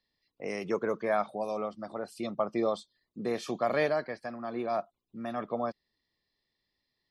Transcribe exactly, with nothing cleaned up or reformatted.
Eh, yo creo que ha jugado los mejores cien partidos de su carrera, que está en una liga menor como es